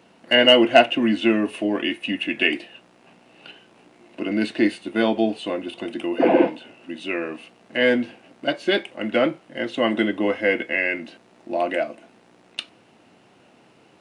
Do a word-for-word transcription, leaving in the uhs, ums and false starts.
and I would have to reserve for a future date. But in this case it's available, so I'm just going to go ahead and reserve. And that's it, I'm done, and so I'm going to go ahead and log out.